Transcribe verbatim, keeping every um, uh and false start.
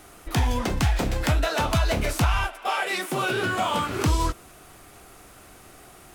खंडला वाले के साथ पार्टी फुल ऑन।